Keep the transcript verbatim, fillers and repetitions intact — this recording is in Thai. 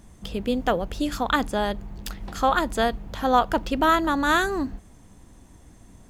เคบินแต่ว่าพี่เขาอาจจะเขาอาจจะทะเลาะกับที่บ้านมามั้ง